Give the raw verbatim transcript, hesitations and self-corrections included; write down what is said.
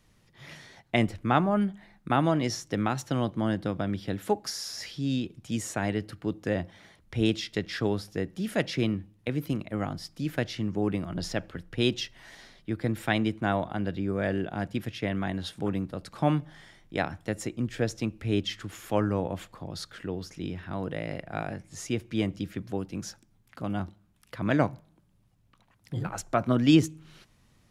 And Mammon, Mammon is the masternode monitor by Michael Fuchs. He decided to put the page that shows the DeFi chain, everything around DeFi chain voting on a separate page. You can find it now under the U R L uh, DeFi chain voting dot com. Yeah, that's an interesting page to follow, of course, closely how the, uh, the C F P and DeFi voting's gonna come along. Yeah. Last but not least,